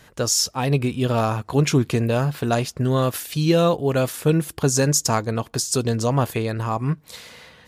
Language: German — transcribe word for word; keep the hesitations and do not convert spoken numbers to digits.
dass einige ihrer Grundschulkinder vielleicht nur vier oder fünf Präsenztage noch bis zu den Sommerferien haben.